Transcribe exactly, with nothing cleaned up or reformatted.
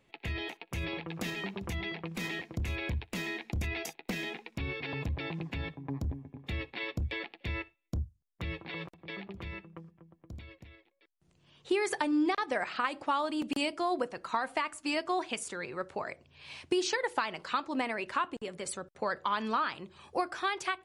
Here's another high-quality vehicle with a Carfax Vehicle History Report. Be sure to find a complimentary copy of this report online or contact